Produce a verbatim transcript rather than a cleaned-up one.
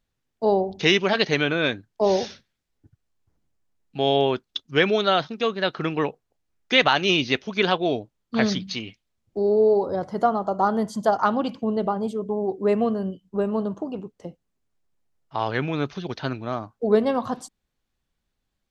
어, 개입을 하게 되면은 어, 뭐 외모나 성격이나 그런 걸 꽤 많이 이제 포기를 하고 갈 수 응. 있지. 오, 야, 대단하다. 나는 진짜 아무리 돈을 많이 줘도 외모는, 외모는 포기 못해. 아, 외모는 포기 못 하는구나. 어, 왜냐면 같이